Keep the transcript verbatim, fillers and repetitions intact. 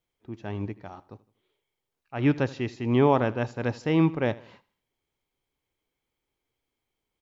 tu ci hai indicato. Aiutaci, Signore, ad essere sempre